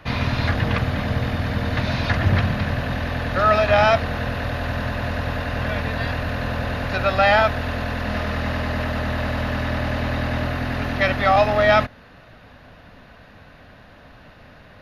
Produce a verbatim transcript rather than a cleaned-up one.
Curl it up to the left. It's going to be all the way up.